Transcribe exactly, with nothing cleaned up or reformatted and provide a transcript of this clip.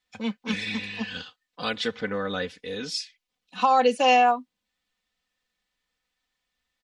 Entrepreneur life is hard as hell.